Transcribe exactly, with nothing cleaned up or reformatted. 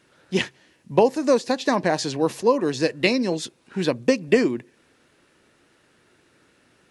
Yeah, both of those touchdown passes were floaters that Daniels, who's a big dude,